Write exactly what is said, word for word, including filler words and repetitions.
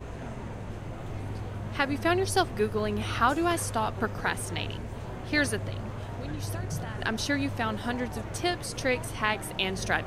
Have you found yourself Googling, how do I stop procrastinating? Here's the thing. When you search that, I'm sure you found hundreds of tips, tricks, hacks, and strategies.